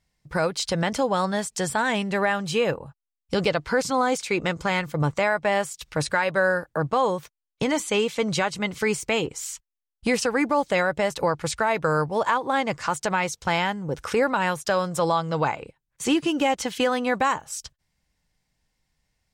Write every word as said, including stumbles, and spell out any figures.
approach to mental wellness designed around you. You'll get a personalized treatment plan from a therapist, prescriber, or both in a safe and judgment-free space. Your Cerebral therapist or prescriber will outline a customized plan with clear milestones along the way, so you can get to feeling your best.